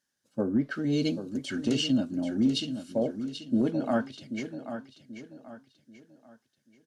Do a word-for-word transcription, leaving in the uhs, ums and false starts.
for recreating for the tradition of Norwegian folk wooden architecture.